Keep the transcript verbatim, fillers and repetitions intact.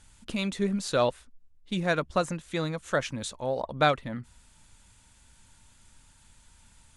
came to himself, he had a pleasant feeling of freshness all about him.